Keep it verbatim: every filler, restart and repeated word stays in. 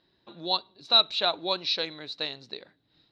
one. It's not pshat. One shomer stands there.